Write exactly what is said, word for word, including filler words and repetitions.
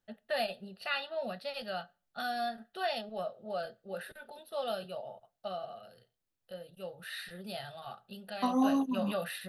呃对你乍一问我这个，呃，对我我我是工作了有呃呃有十年了，应该对有哦，有十。